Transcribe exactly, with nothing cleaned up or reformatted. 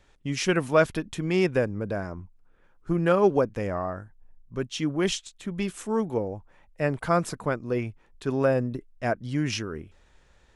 You should have left it to me then, madame, who know what they are, but you wished to be frugal, and consequently to lend at usury.